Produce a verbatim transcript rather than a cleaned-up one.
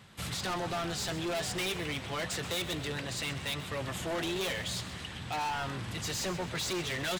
Stumbled onto some U S Navy reports that they've been doing the same thing for over forty years. Um, it's a simple procedure. No